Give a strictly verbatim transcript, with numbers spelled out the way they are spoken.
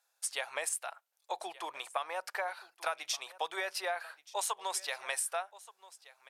vzťah mesta, o kultúrnych pamiatkách, tradičných podujatiach, osobnostiach mesta